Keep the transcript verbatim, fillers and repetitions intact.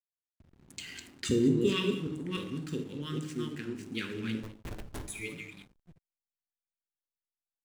土瓜土瓜灣附近有位幼兒園